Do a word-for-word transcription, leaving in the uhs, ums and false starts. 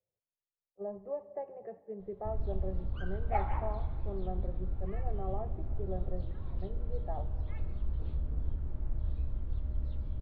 Les dues tècniques principals d'enregistrament del so són l'enregistrament analògic i l'enregistrament digital.